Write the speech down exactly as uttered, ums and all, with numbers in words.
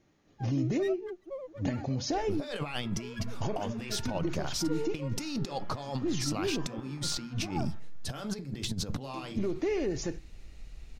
l'idée d'un conseil. Heard about Indeed on this podcast. Indeed dot com slash W C G. Terms and conditions apply. Piloter cette